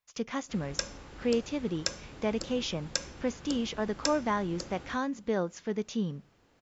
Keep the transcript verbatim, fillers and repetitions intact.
to customers, creativity, dedication, prestige are the core values that Cannes builds for the team.